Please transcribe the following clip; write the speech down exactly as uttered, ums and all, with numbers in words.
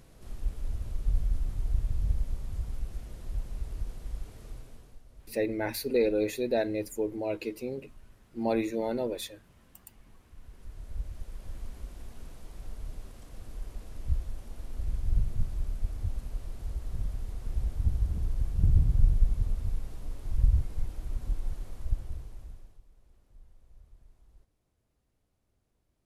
بهترین محصول ارائه شده در نتورک مارکتینگ ماریجوانا باشه.